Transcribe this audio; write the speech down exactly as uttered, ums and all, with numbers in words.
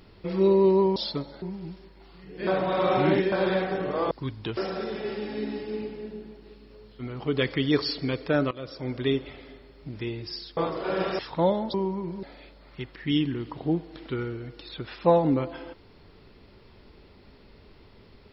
Coup de. Je suis heureux d'accueillir ce matin dans l'Assemblée des France et puis le groupe de, qui se forme